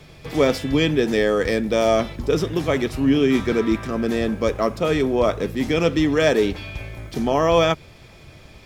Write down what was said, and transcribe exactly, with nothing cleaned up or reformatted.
West wind in there, and uh, it doesn't look like it's really going to be coming in, but I'll tell you what, if you're going to be ready, tomorrow after